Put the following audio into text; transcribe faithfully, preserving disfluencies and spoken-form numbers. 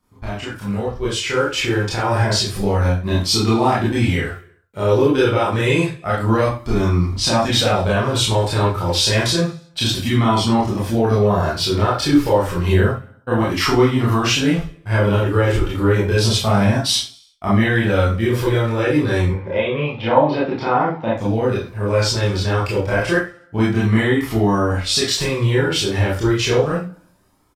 Patrick from Northwest Church here in Tallahassee, Florida, and it's a delight to be here. A little bit about me. I grew up in southeast Alabama, a small town called Sampson, just a few miles north of the Florida line, so not too far from here. I went to Troy University. I have an undergraduate degree in business finance. I married a beautiful young lady named Amy Jones at the time. Thank the Lord that her last name is now Kilpatrick. We've been married for sixteen years and have three children.